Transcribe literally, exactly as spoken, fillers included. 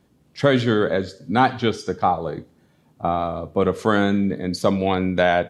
treasure as not just a colleague, uh, but a friend and someone that